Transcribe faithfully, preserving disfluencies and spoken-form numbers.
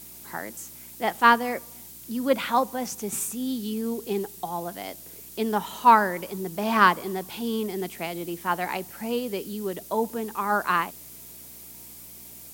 parts. That, Father, you would help us to see you in all of it, in the hard, in the bad, in the pain, in the tragedy. Father, I pray that you would open our eyes